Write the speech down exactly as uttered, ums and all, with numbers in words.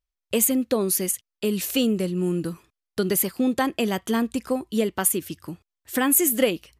Es entonces el fin del mundo, donde se juntan el Atlántico y el Pacífico. Francis Drake